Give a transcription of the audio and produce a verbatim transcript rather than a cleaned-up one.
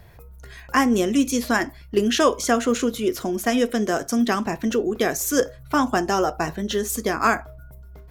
按年率计算，零售销售数据从三月份的增长 百分之五点四 放缓到了 百分之四点二。